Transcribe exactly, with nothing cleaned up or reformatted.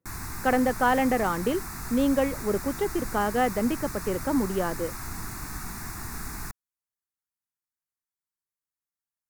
கடந்த காலண்டர் ஆண்டில் நீங்கள் ஒரு குற்றத்திற்காக தண்டிக்கப்பட்டிருக்க முடியாது.